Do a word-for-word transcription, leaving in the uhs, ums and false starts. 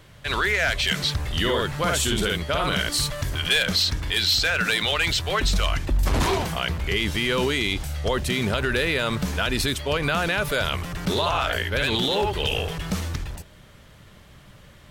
And reactions, your questions and comments. This is Saturday Morning Sports Talk on K V O E, fourteen hundred A M, ninety-six point nine F M, live and local.